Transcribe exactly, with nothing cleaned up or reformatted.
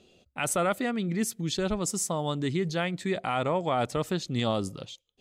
از طرفی هم انگلیس بوشهر را واسه ساماندهی جنگ توی عراق و اطرافش نیاز داشت.